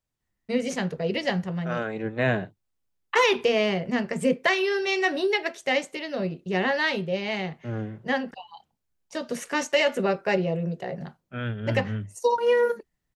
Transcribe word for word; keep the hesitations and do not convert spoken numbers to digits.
ミュージシャンとかいるじゃん、たまに。うん、いるね。あえて、なんか絶対有名なみんなが期待してるのをやらないで、うん。なんかちょっとすかしたやつばっかりやるみたいな。うんうなんかんうん。そういう